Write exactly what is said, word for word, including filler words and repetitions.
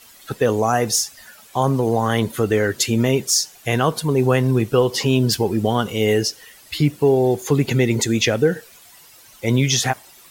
put their lives on the line for their teammates. And ultimately, when we build teams, what we want is people fully committing to each other. And you just have